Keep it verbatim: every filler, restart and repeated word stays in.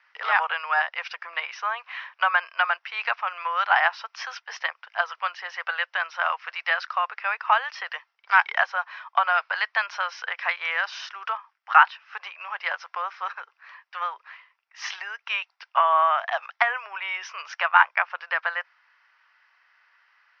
eller ja. hvor det nu er, efter gymnasiet, ikke? Når man, når man piker på en måde, der er så tidsbestemt. Altså, grunden til at sige balletdansere er jo, fordi deres kroppe kan jo ikke holde til det. Nej. Altså, og når balletdansers karriere slutter brat, fordi nu har de altså både fået, du ved, slidgigt og um, alle mulige sådan skavanker for det der ballet